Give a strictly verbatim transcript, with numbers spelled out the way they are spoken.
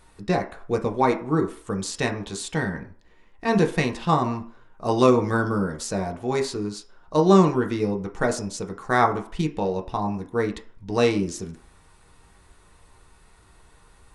deck with a white roof from stem to stern, and a faint hum, a low murmur of sad voices, alone revealed the presence of a crowd of people upon the great blaze of